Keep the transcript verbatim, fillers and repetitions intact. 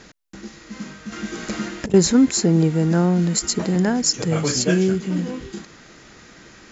презумпция невиновности двенадцатая серия